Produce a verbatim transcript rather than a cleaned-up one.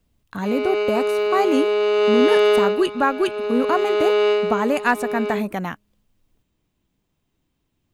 ᱟᱞᱮ ᱫᱚ tax filing ᱱᱩᱱᱟᱹᱜ ᱥᱟᱹᱜᱩᱡ ᱵᱟᱹᱜᱩᱡ ᱦᱩᱭᱩᱜᱼᱟ ᱢᱮᱱᱛᱮ ᱵᱟᱞᱮ ᱟᱸᱥ ᱟᱠᱟᱱ ᱛᱟᱦᱮᱸ ᱠᱟᱱᱟ !